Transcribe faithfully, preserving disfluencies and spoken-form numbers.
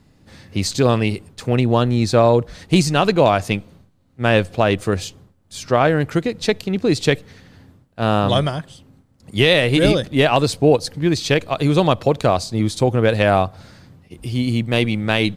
He's still only twenty-one years old. He's another guy I think may have played for Australia in cricket. Check. Can you please check? Um, Lomax. Yeah. He, really? He, yeah. Other sports. Can you please check? He was on my podcast and he was talking about how he, he maybe made